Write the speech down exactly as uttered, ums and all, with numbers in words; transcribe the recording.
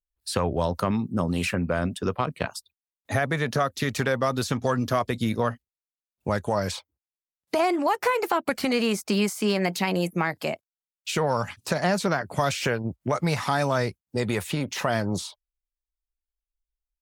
So welcome, Null Nation Ben, to the podcast. Happy to talk to you today about this important topic, Igor. Likewise. Ben, what kind of opportunities do you see in the Chinese market? Sure. To answer that question, let me highlight maybe a few trends.